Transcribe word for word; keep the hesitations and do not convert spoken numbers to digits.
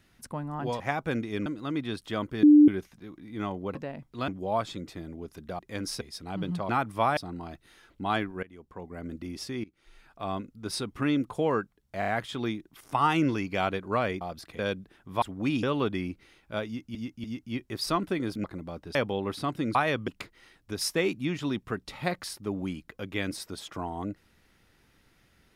What's going on? Well, what happened in, let me, let me just jump in to, you know, what today. Washington with the N S A C E, and I've been mm-hmm. talking, not vice on my, my radio program in D C Um, the Supreme Court actually finally got it right. Said we ability, uh, you, you, you, you, if something is talking about this viable or something's viable, the state usually protects the weak against the strong.